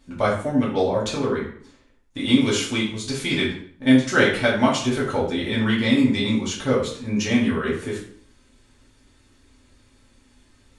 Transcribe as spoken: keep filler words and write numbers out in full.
by formidable artillery. The English fleet was defeated, and Drake had much difficulty in regaining the English coast in January fifteen.